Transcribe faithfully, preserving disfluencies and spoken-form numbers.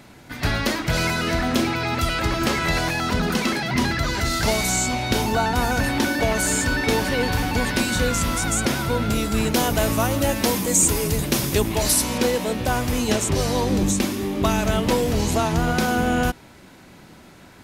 Posso pular, posso correr, porque Jesus está comigo e nada vai me acontecer. Eu posso levantar minhas mãos para louvar.